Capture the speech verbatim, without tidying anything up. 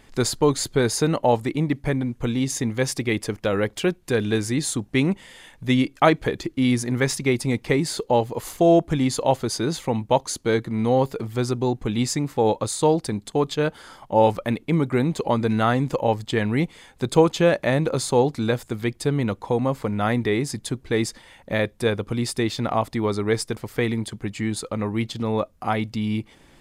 The spokesperson of the Independent Police Investigative Directorate, uh, Lizzie Suping, the I P I D is investigating a case of four police officers from Boksburg North Visible Policing for assault and torture of an immigrant on the ninth of January. The torture and assault left the victim in a coma for nine days. It took place at uh, the police station after he was arrested for failing to produce an original I D